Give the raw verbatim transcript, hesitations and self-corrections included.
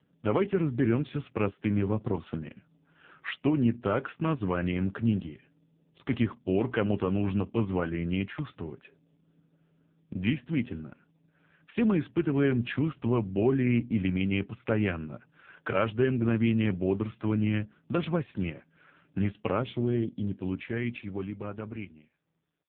Давайте разберемся с простыми вопросами. Что не так с названием книги? С каких пор кому-то нужно позволение чувствовать? Действительно, все мы испытываем чувства более или менее постоянно, каждое мгновение бодрствования, даже во сне, не спрашивая и не получая чьего-либо одобрения.